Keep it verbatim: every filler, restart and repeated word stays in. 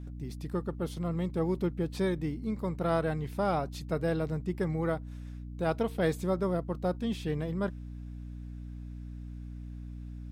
artistico che personalmente ho avuto il piacere di incontrare anni fa a Cittadella d'Antiche Mura Teatro Festival, dove ha portato in scena il Mar-